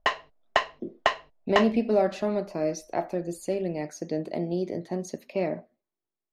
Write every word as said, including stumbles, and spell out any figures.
Many people are traumatized after the sailing accident and need intensive care.